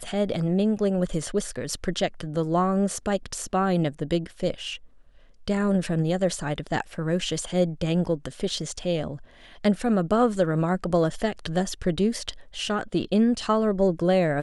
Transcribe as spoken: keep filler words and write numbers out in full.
its head and mingling with his whiskers projected the long, spiked spine of the big fish. Down from the other side of that ferocious head dangled the fish's tail, and from above the remarkable effect thus produced shot the intolerable glare of